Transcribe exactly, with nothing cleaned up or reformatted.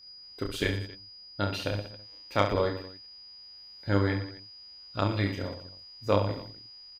dwsin, nantlle, tabloid, rhywun, amhleidiol, ddoi.